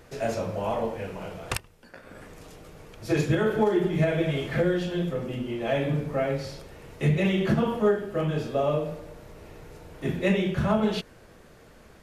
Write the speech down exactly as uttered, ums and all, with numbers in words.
as a model in my life. It says, therefore, if you have any encouragement from being united with Christ, if any comfort from his love, if any common